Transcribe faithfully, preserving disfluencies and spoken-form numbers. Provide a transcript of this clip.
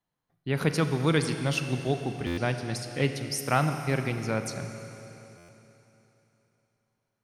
Я хотел бы выразить нашу глубокую признательность этим странам и организациям.